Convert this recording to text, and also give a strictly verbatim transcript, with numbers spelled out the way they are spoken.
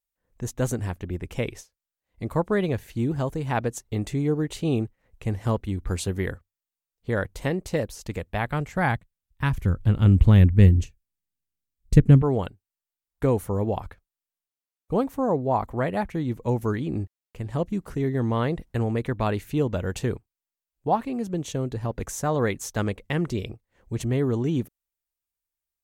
This doesn't have to be the case. Incorporating a few healthy habits into your routine can help you persevere. Here are ten tips to get back on track after an unplanned binge. Tip number one, go for a walk. Going for a walk right after you've overeaten can help you clear your mind and will make your body feel better too. Walking has been shown to help accelerate stomach emptying, which may relieve